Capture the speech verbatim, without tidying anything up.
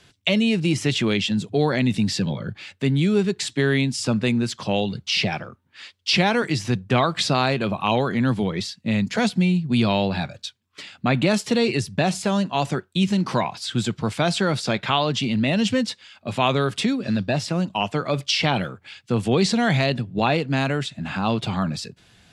any of these situations or anything similar, then you have experienced something that's called chatter. Chatter is the dark side of our inner voice, and trust me, we all have it. My guest today is best-selling author Ethan Kross, who's a professor of psychology and management, a father of two, and the best-selling author of Chatter, The Voice in Our Head, Why It Matters, and How to Harness It.